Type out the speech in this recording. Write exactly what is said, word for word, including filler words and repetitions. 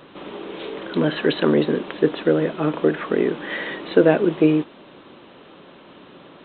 unless for some reason it's, it's really awkward for you. So that would be